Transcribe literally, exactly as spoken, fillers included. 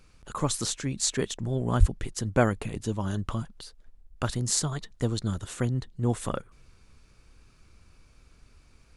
Across the street stretched more rifle pits and barricades of iron pipes, but in sight there was neither friend nor foe.